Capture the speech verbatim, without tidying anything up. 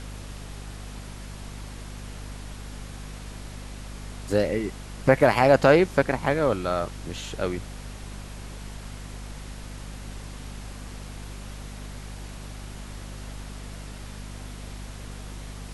زي ايه؟ فاكر حاجة؟ طيب فاكر حاجة ولا مش قوي؟